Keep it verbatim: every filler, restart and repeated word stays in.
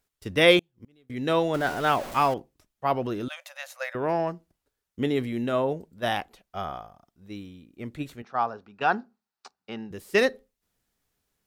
today, many of you know, and, I, and I'll, I'll probably allude to this later on, many of you know that uh, the impeachment trial has begun in the Senate.